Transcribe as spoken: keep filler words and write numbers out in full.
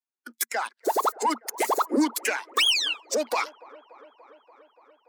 Утка, утка, утка, опа.